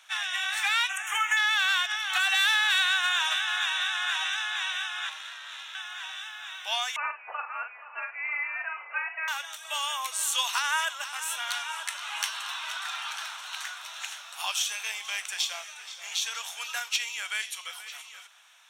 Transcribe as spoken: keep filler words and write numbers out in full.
با زحل حسن عاشق این بیتشم، این شعر خوندم که این یه بیتو بخونم.